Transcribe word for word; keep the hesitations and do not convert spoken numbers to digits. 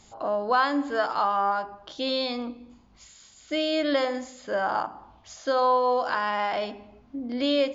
once a keen silence, so I lit